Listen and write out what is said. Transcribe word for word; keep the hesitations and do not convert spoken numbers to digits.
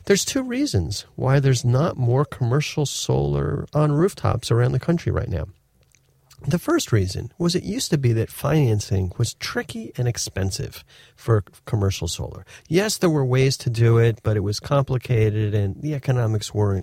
There's two reasons why there's not more commercial solar on rooftops around the country right now. The first reason was it used to be that financing was tricky and expensive for commercial solar. Yes, there were ways to do it, but it was complicated and the economics weren't